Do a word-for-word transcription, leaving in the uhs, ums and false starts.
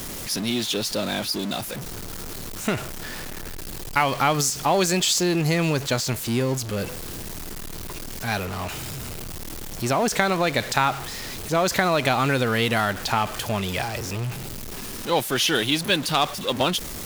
and he's just done absolutely nothing. I, I was always interested in him with Justin Fields, but I don't know. He's always kind of like a top, he's always kind of like a under the radar top twenty guy, isn't he? Oh, for sure. He's been top a bunch